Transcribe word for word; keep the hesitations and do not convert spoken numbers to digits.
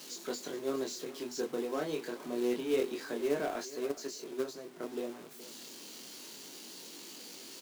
Распространенность таких заболеваний, как малярия и холера, остается серьезной проблемой.